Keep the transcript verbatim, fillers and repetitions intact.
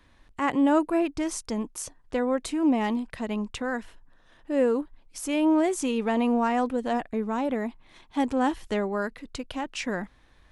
At no great distance there were two men cutting turf, who, seeing Lizzie running wild without a rider, had left their work to catch her.